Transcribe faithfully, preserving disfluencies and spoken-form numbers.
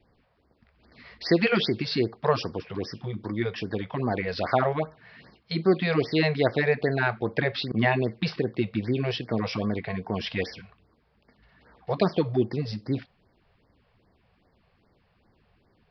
Σε δήλωσή της, η εκπρόσωπος του Ρωσικού Υπουργείου Εξωτερικών Μαρία Ζαχάροβα είπε ότι η Ρωσία ενδιαφέρεται να αποτρέψει μια ανεπίστρεπτη επιδείνωση των ρωσοαμερικανικών σχέσεων. Όταν στον Πούτιν ζητήθηκε